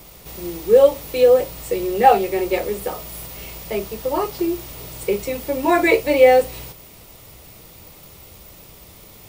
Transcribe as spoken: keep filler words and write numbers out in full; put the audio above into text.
You will feel it, so you know you're going to get results. Thank you for watching. Stay tuned for more great videos.